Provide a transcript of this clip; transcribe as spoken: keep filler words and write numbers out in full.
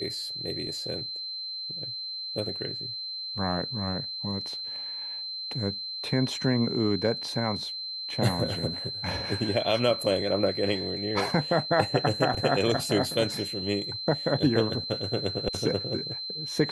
bass, maybe a synth. Like nothing crazy. Right, right. Well, it's a ten string oud. That sounds challenging. Yeah, I'm not playing it. I'm not getting anywhere near it. It looks too expensive for me. You're six